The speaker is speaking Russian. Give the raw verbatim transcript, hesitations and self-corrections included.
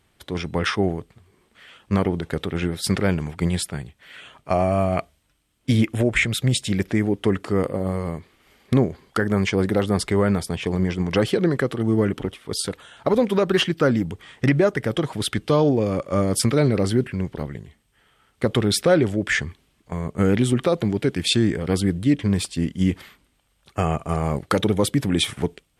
тоже большого народа, который живет в центральном Афганистане. И, в общем, сместили-то его только, ну, когда началась гражданская война, сначала между муджахедами, которые воевали против СССР, а потом туда пришли талибы, ребята, которых воспитало Центральное разведывательное управление, которые стали, в общем, результатом вот этой всей разведдеятельности, и которые воспитывались вот